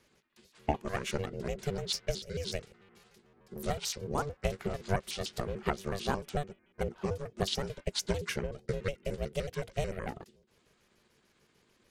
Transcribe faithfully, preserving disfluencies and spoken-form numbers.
Operation and maintenance is easy. This one-acre drip system has resulted in one hundred percent extinction in the irrigated area.